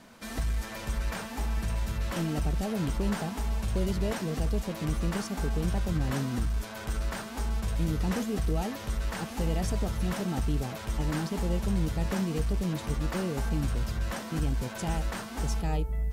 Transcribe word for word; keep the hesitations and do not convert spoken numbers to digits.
En el apartado Mi cuenta, puedes ver los datos pertenecientes a tu cuenta como alumno. En el campus virtual, accederás a tu acción formativa, además de poder comunicarte en directo con nuestro equipo de docentes, mediante chat, Skype